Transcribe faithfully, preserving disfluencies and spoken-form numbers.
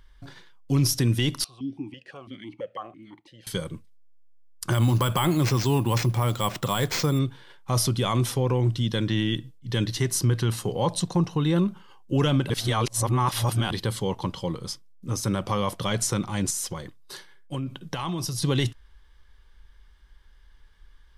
uns den Weg zu suchen, wie können wir eigentlich bei Banken aktiv werden. Ähm, und bei Banken ist es so, du hast in Paragraph dreizehn hast du die Anforderung, die Ident- Identitätsmittel vor Ort zu kontrollieren oder mit F I A als nachvermerklich der Vorortkontrolle ist. Das ist dann der Paragraph dreizehn eins zwei. Und da haben wir uns jetzt überlegt,